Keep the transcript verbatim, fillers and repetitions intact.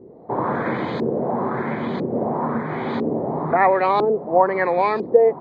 Powered on, warning and alarm state.